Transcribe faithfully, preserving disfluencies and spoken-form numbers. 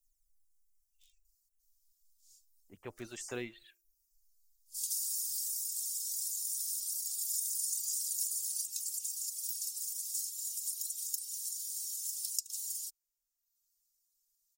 E que eu fiz os três.